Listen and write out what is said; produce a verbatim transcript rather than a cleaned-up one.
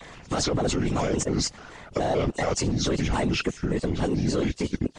was aber natürlich Nonsens ist. Äh, er hat sich nicht so richtig heimisch gefühlt und hat nie so richtig